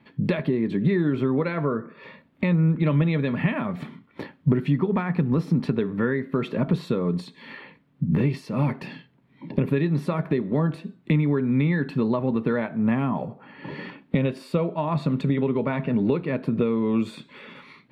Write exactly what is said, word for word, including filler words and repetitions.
decades or years or whatever. And, you know, many of them have. But if you go back and listen to their very first episodes, they sucked. And if they didn't suck, they weren't anywhere near to the level that they're at now. And it's so awesome to be able to go back and look at those